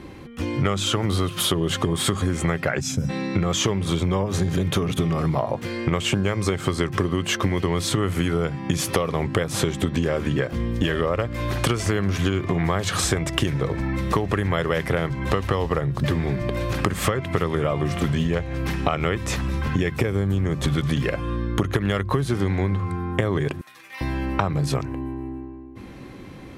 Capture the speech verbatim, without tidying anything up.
Nós somos as pessoas com o sorriso na caixa. Nós somos os novos inventores do normal. Nós sonhamos em fazer produtos que mudam a sua vida e se tornam peças do dia-a-dia. E agora, trazemos-lhe o mais recente Kindle, com o primeiro ecrã papel branco do mundo. Perfeito para ler à luz do dia, à noite e a cada minuto do dia. Porque a melhor coisa do mundo é ler. Amazon.